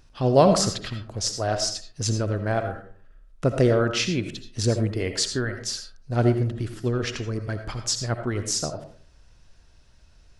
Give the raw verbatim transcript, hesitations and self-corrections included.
How long such conquests last is another matter. That they are achieved is everyday experience, not even to be flourished away by Potsnappery itself.